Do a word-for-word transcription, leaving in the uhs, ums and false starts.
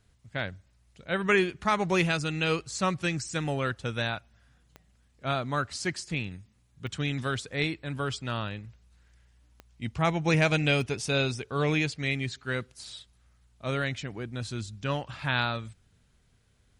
Okay. So everybody probably has a note, something similar to that. Uh, Mark sixteen, between verse eight and verse nine. You probably have a note that says the earliest manuscripts, other ancient witnesses, don't have